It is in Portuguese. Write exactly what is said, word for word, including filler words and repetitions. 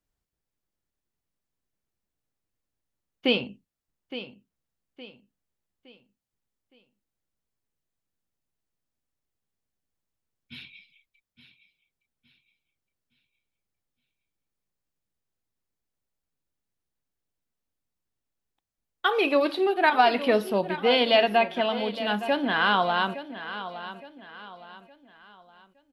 Sim, sim, sim, sim, sim. Amiga, o último trabalho que eu soube dele era daquela multinacional lá.